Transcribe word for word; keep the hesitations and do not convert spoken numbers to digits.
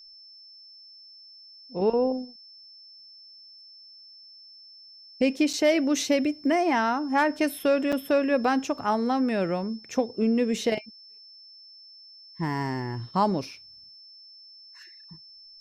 Oo. Peki şey bu şebit ne ya? Herkes söylüyor söylüyor. Ben çok anlamıyorum. Çok ünlü bir şey. He, hamur.